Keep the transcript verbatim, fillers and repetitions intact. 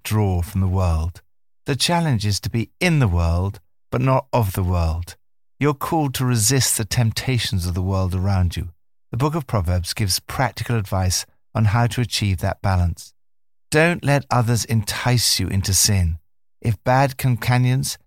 withdraw from the world. The challenge is to be in the world, but not of the world. You're called to resist the temptations of the world around you. The book of Proverbs gives practical advice on how to achieve that balance. Don't let others entice you into sin. If bad companions